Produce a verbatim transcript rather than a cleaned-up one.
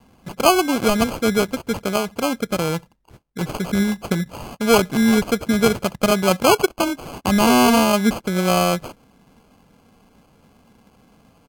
Астрологу, и она вышла делать то, что я сказала, астролог-катаролог. Вот, и, собственно говоря, как вторая была пропуском, она выставила